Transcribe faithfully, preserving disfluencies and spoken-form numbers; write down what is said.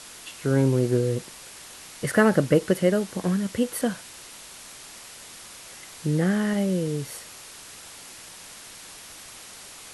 Extremely good. It's kind of like a baked potato, but on a pizza. Nice.